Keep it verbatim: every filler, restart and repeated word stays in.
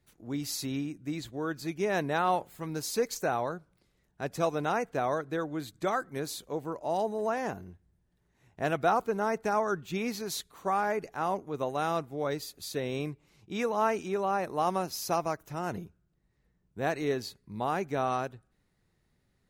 we see these words again. Now, from the sixth hour until the ninth hour, there was darkness over all the land. And about the ninth hour, Jesus cried out with a loud voice, saying, Eli, Eli, lama sabachthani. That is, my God,